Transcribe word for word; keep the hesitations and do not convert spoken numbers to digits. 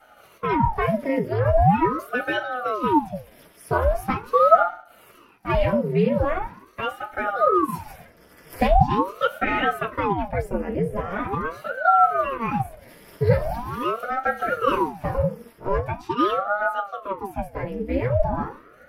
A empresa trabalhando, gente. Só isso aqui. Aí eu vi lá as sacolinhas. Tem gente que faz a sacolinha personalizada. Eu achei demais. Então, ó, tá tirando umas aqui pra vocês estarem vendo, ó.